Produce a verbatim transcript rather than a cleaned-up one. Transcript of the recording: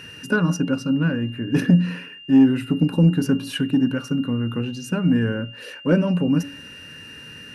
cristal, hein, ces personnes-là, et que et je peux comprendre que ça puisse choquer des personnes quand je, quand je dis ça, mais euh, ouais, non, pour moi,